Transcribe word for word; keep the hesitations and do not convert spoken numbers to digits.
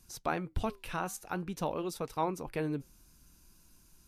beim Podcast-Anbieter eures Vertrauens auch gerne eine